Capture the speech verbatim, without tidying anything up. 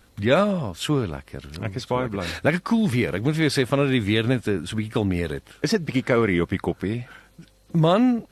Ja, so lekker. Ja, ek is baie bly. Lekker koel cool weer. Ek moet vir jou sê, vanaf die weer net so 'n bietjie kalmeer het. Is dit bietjie kouer hier op die koppie? Man,